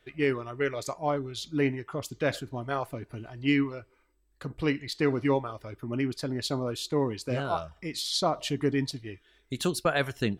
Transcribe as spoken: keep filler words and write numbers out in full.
at you, and I realised that I was leaning across the desk with my mouth open, and you were completely still with your mouth open when he was telling us some of those stories. There, yeah. It's such a good interview. He talks about everything